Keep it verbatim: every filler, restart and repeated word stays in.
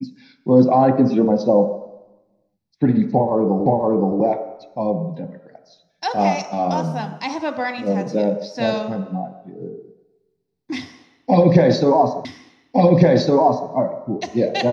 whereas I consider myself pretty far to the far to the left of the Democrats. Okay, uh, um, awesome. I have a Bernie so tattoo, that's, so that's kind of my view. Oh, okay, so awesome. Oh, okay, so awesome. All right, cool. Yeah,